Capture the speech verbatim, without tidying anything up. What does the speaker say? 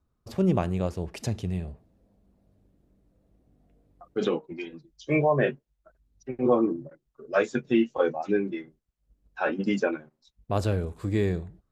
손이 많이 가서 귀찮긴 해요. 그죠? 그게 이제 충권에, 충권, 그 라이스 페이퍼에 많은 게 다 일이잖아요. 맞아요. 그게